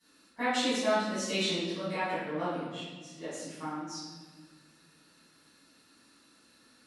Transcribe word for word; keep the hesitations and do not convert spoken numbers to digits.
Perhaps she's gone to the station to look after her luggage, suggested Franz.